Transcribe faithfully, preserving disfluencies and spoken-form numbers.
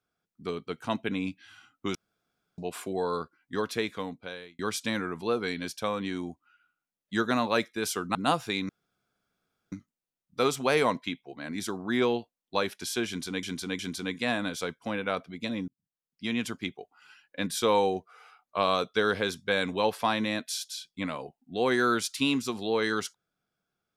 the, the company who's responsible for your take-home pay, your standard of living, is telling you you're going to like this or nothing, those weigh on people, man. These are real life decisions and actions and actions. And again, as I pointed out at the beginning, unions are people. And so uh, there has been well-financed, you know, lawyers, teams of lawyers,